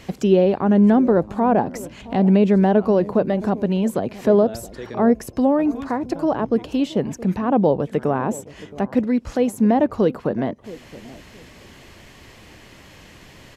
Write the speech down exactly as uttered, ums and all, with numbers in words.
F D A on a number of products, and major medical equipment companies like Philips are exploring practical applications compatible with the glass that could replace medical equipment.